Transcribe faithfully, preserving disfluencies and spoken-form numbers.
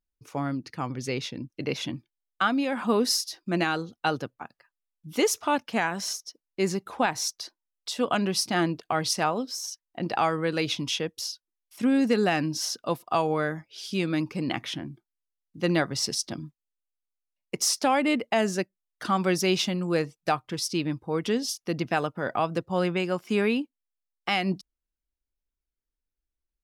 Informed Conversation edition. I'm your host, Manal Aldabag. This podcast is a quest to understand ourselves and our relationships through the lens of our human connection, the nervous system. It started as a conversation with Doctor Stephen Porges, the developer of the polyvagal theory, and